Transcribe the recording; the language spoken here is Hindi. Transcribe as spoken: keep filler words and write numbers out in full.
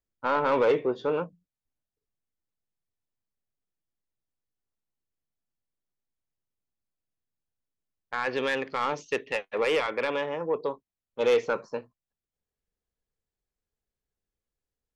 हाँ हाँ भाई पूछो ना। ताजमहल कहाँ स्थित है भाई? आगरा में है वो तो, मेरे हिसाब से।